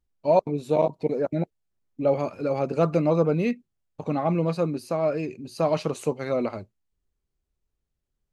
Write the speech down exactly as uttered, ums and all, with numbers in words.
اه بالظبط، يعني انا لو ه... لو هتغدى النهارده بانيه، هكون عامله مثلا من الساعه ايه، من الساعه عشرة الصبح كده ولا حاجه.